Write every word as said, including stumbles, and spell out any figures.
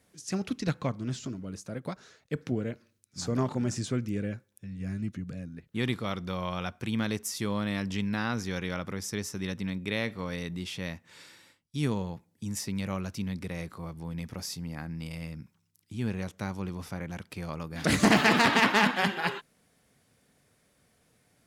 siamo tutti d'accordo, nessuno vuole stare qua, eppure sono, come si suol dire, gli anni più belli. Io ricordo la prima lezione al ginnasio, arriva la professoressa di latino e greco e dice: io insegnerò latino e greco a voi nei prossimi anni e io in realtà volevo fare l'archeologa.